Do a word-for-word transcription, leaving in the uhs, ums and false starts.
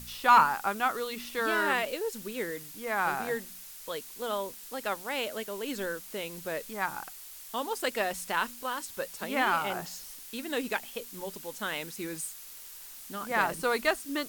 shot. I'm not really sure. Yeah, it was weird. Yeah. A weird, like, little, like a ray, like a laser thing, but. Yeah. Almost like a staff blast, but tiny. Yeah. And even though he got hit multiple times, he was not yeah, dead. Yeah, so I guess Mint